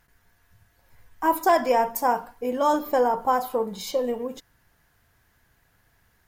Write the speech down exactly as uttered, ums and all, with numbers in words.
After the attack, a lot fell apart from the shelling which